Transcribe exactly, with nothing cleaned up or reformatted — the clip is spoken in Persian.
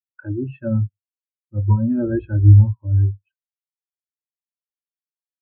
قوی شم و با این روش از ایران خارج بشم.